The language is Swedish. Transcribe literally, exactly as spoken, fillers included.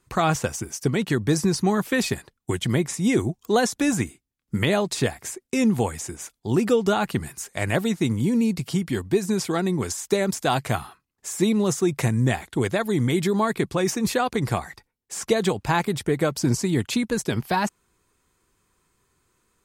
processes to make your business more efficient, which makes you less busy. Mail checks, invoices, legal documents, and everything you need to keep your business running with Stamps dot com. Seamlessly connect with every major marketplace and shopping cart. Schedule package pickups and see your cheapest and fast